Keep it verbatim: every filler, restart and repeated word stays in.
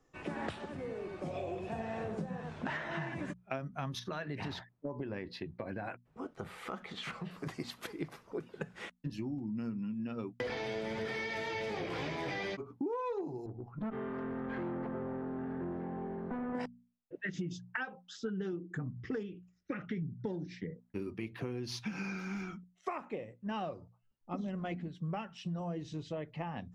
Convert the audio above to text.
I'm, I'm slightly discombobulated by that. What the fuck is wrong with these people? Oh, no, no, no. Ooh, no. This is absolute, complete fucking bullshit. Because, fuck it, no. I'm going to make as much noise as I can.